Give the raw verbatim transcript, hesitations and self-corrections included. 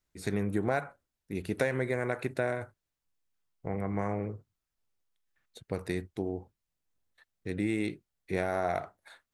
Senin Jumat ya kita yang megang anak kita, mau nggak mau seperti itu. Jadi ya